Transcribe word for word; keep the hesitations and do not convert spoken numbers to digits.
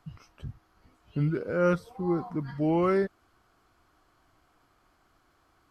and asked what the boy